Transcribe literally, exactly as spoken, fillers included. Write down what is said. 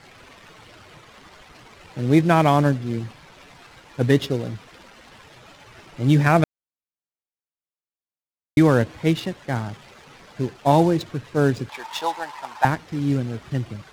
And we've not honored you habitually. And you haven't. You are a patient God who always prefers that your children come back to you in repentance